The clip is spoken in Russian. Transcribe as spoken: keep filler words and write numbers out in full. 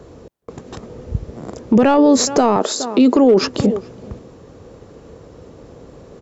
бравл старс игрушки